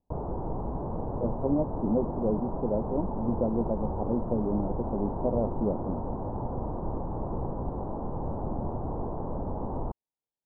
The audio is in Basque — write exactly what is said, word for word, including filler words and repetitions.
Ertzainak simetria iruzterako bi taldeetako jarraitzaileen arteko liskarra hasia zen.